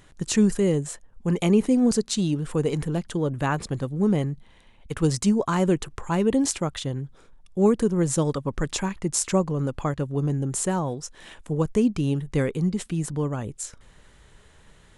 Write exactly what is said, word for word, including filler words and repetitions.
The truth is, when anything was achieved for the intellectual advancement of women, it was due either to private instruction or to the result of a protracted struggle on the part of women themselves for what they deemed their indefeasible rights.